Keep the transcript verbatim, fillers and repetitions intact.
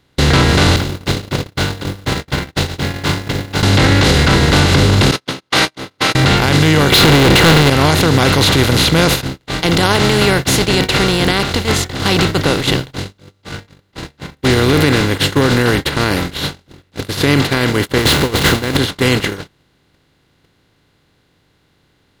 I'm New York City attorney and author Michael Stephen Smith. And I'm New York City attorney and activist Heidi Bogosian. We are living in extraordinary times. At the same time, we face both tremendous danger